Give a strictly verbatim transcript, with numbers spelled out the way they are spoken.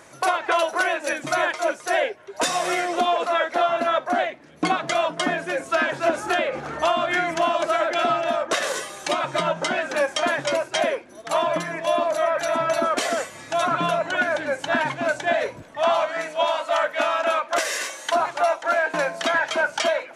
Fuck all prisons, smash the state. All your walls are gonna break. Fuck all prisons, smash the state. All your walls are gonna break. Fuck all prisons, smash the state. All your walls are gonna break. Fuck all prisons, smash the state. All these walls are gonna break. Fuck all prisons, smash the state.